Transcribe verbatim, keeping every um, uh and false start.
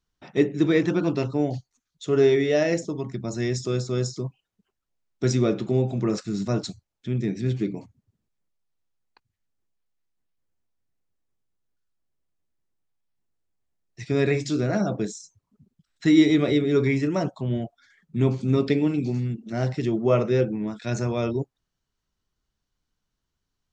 Él te puede, él te puede contar como sobreviví a esto porque pasé esto, esto, esto. Pues igual tú como compruebas que eso es falso. ¿Sí me entiendes? ¿Sí me explico? Es que no hay registros de nada, pues. Sí, y, y- y lo que dice el man, como no, no tengo ningún, nada que yo guarde de alguna casa o algo.